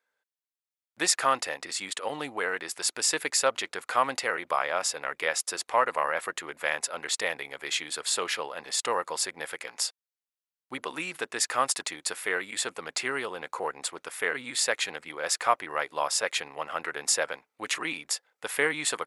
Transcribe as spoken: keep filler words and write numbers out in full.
This content is used only where it is the specific subject of commentary by us and our guests as part of our effort to advance understanding of issues of social and historical significance. We believe that this constitutes a fair use of the material in accordance with the Fair Use section of U S Copyright Law Section one hundred seven, which reads, "The fair use of a